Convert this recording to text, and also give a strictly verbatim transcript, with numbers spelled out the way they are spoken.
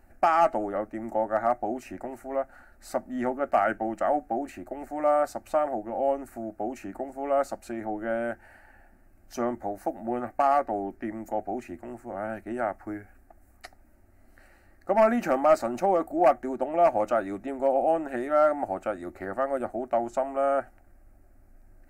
巴道有掂過㗎嚇，保持功夫啦。十二號嘅大步走保持功夫啦，十三號嘅安富保持功夫啦，十四號嘅象浦福滿巴道掂過保持功夫，唉，幾廿倍。咁啊呢場馬神操嘅古惑調動啦，何澤堯掂過安喜啦，咁何澤堯騎翻嗰隻好鬥心啦。